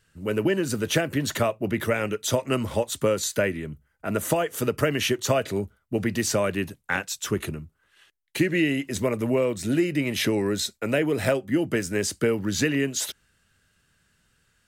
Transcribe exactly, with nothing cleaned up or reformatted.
when the winners of the Champions Cup will be crowned at Tottenham Hotspur Stadium and the fight for the Premiership title will be decided at Twickenham. Q B E is one of the world's leading insurers and they will help your business build resilience